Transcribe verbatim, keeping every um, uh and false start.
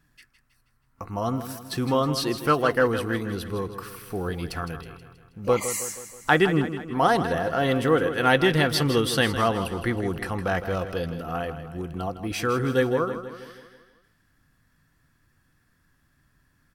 a month, two months. It felt like I was reading this book for an eternity. But I didn't mind that. I enjoyed it. And I did have some of those same problems where people would come back up and I would not be sure who they were.